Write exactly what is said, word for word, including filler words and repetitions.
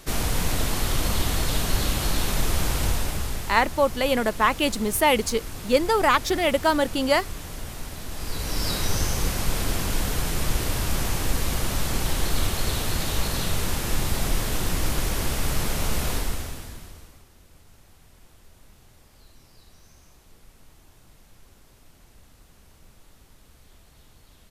ஏர்போர்ட்ல என்னோட package miss ஆயிடுச்சு. எந்த ஒரு ஆக்ஷனும் எடுக்காம இருக்கீங்க?